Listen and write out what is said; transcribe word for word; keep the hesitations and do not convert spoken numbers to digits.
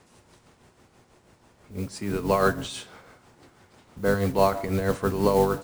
You can see the large bearing block in there for the lower